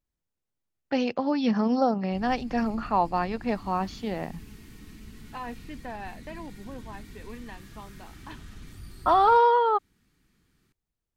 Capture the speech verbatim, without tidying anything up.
北欧也很冷诶，那应该很好吧？又可以滑雪。啊，是的，但是我不会滑雪，我是南方的。哦，